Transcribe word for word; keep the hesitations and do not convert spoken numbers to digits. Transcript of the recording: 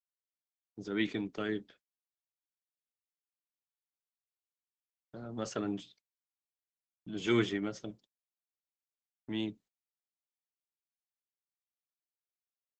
ذا ويكند طيب آه، مثلا ج- جوجي مثلا. مين؟